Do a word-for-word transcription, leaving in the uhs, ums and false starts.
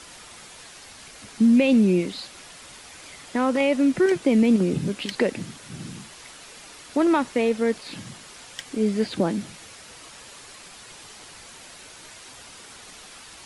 Menus. Now they have improved their menus, which is good. One of my favorites is this one.